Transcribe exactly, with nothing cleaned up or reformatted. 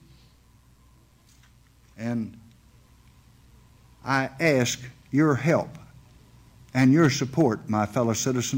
And I ask your help and your support, my fellow citizens.